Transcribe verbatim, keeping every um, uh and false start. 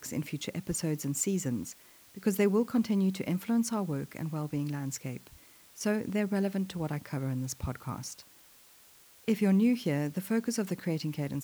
in future episodes and seasons because they will continue to influence our work and well-being landscape, so they're relevant to what I cover in this podcast. If you're new here, the focus of the Creating Cadence